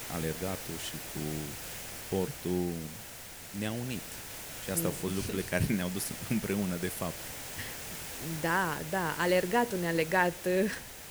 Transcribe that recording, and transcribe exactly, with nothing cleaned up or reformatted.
alergatul și cu sportul ne-a unit. Și astea au fost lucrurile care ne-au dus împreună, de fapt. Da, da, alergatul ne-a legat